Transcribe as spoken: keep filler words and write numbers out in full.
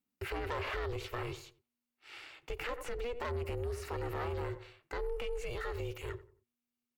Der Fall war herrlich weich. Die Katze blieb eine genussvolle Weile, dann ging sie ihrer Wege.